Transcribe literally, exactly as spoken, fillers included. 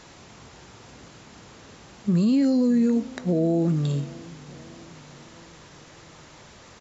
милую пони